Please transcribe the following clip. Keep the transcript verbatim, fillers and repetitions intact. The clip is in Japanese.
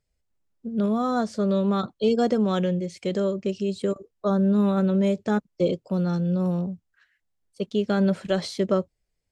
のは、その、まあ、映画でもあるんですけど、劇場版のあの名探偵コナンの赤眼のフラッシュバック